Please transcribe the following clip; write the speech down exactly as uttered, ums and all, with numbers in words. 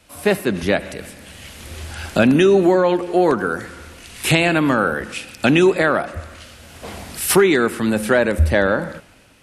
Fifth objective, a new world order can emerge, a new era, freer from the threat of terror,